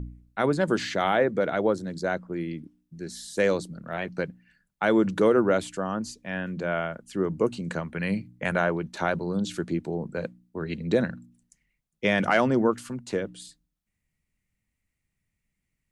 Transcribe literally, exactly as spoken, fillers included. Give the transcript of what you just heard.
I was never shy, but I wasn't exactly this salesman, right? But I would go to restaurants and uh, through a booking company, and I would tie balloons for people that were eating dinner. And I only worked from tips.